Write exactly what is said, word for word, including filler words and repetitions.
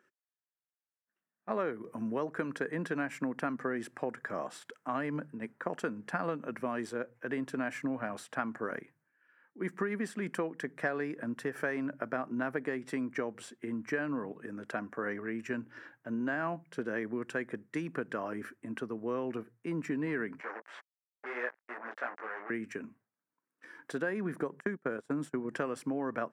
Hello and welcome to International Tamparé's podcast. I'm Nick Cotton, Talent Advisor at International House Tampere. We've previously talked to Kelly and Tiffaine about navigating jobs in general in the Tampere region, and now, today, we'll take a deeper dive into the world of engineering jobs here in the Tampere region. Today, we've got two persons who will tell us more about